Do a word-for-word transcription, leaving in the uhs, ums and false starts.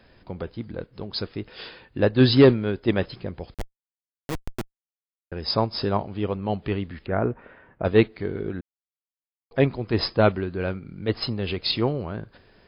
compatible. Donc ça fait la deuxième thématique importante, intéressante, c'est l'environnement péribuccal, avec euh, l'incontestable de la médecine d'injection, hein,